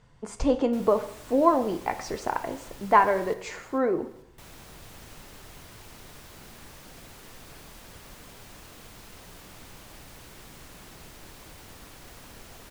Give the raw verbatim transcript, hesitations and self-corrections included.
It's taken before we exercise that are the true